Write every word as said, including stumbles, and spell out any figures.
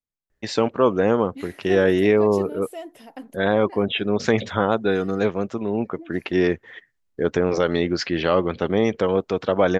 Isso é um problema, porque aí Você eu, continua eu, sentado. é, eu continuo sentado, eu não levanto nunca, porque eu tenho uns amigos que jogam também, então eu tô trabalhando